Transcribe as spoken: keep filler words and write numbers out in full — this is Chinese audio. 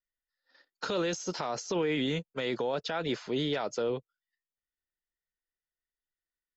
克雷斯塔是位于美国加利福尼亚州